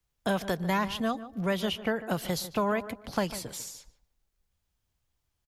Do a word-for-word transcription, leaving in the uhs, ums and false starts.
of the National Register of Historic Places.